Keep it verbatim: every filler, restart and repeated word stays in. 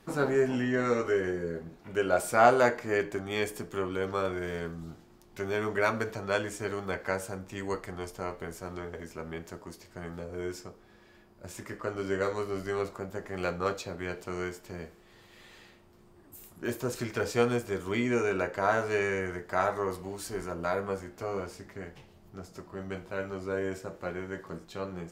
Sabía el lío de, de la sala, que tenía este problema de tener un gran ventanal y ser una casa antigua que no estaba pensando en aislamiento acústico ni nada de eso. Así que cuando llegamos nos dimos cuenta que en la noche había todo este... estas filtraciones de ruido de la calle, de carros, buses, alarmas y todo. Así que nos tocó inventarnos ahí esa pared de colchones.